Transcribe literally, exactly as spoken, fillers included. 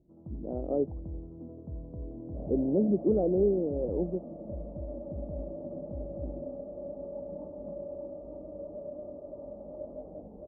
ده ايكون. الناس بتقول عليه اوفر.